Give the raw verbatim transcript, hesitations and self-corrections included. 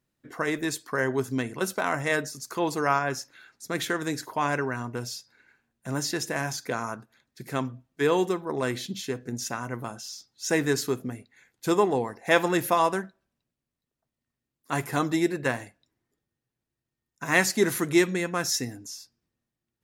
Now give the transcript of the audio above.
Pray this prayer with me. Let's bow our heads. Let's close our eyes. Let's make sure everything's quiet around us. And let's just ask God to come build a relationship inside of us. Say this with me. To the Lord, Heavenly Father, I come to you today. I ask you to forgive me of my sins.